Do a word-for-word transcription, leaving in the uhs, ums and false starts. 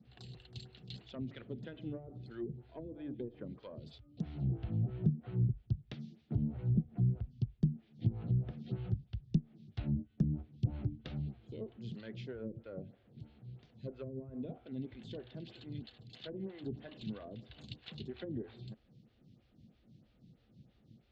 So I'm just going to put the tension rod through all of these bass drum claws. So just make sure that the head's all lined up, and then you can start tightening the tension rods with your fingers.